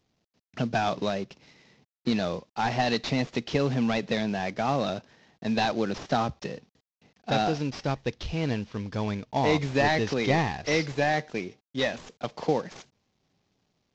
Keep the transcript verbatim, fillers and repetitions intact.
about, like, you know, I had a chance to kill him right there in that gala, and that would have stopped it. That uh, doesn't stop the cannon from going off exactly, with this gas. Exactly. Yes, of course.